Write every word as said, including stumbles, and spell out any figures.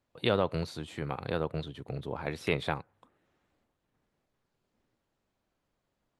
要到公司去吗？要到公司去工作，还是线上？